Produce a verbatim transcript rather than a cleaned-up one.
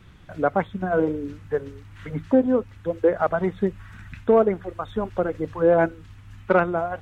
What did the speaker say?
la página del, del ministerio, donde aparece toda la información para que puedan trasladarse